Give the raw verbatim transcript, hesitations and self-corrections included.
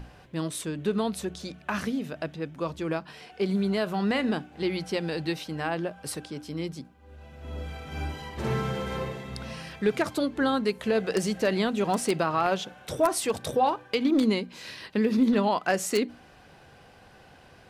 Mais on se demande ce qui arrive à Pep Guardiola, éliminé avant même les huitièmes de finale, ce qui est inédit. Le carton plein des clubs italiens durant ces barrages, trois sur trois éliminés. Le Milan A C